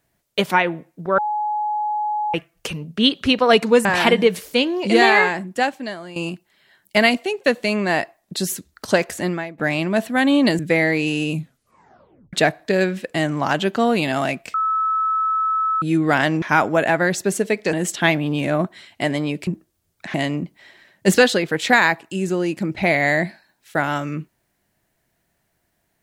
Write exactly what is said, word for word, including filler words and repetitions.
if I work, I can beat people. Like, it was a competitive thing in yeah, there. Yeah, definitely. And I think the thing that just clicks in my brain with running is very objective and logical. You know, like you run how whatever specific is timing you, and then you can, and especially for track, easily compare from